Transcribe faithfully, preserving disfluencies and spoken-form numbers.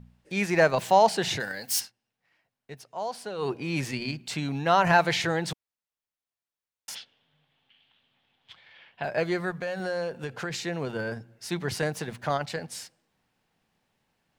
easy to have a false assurance. It's also easy to not have assurance. Have you ever been the, the Christian with a super sensitive conscience?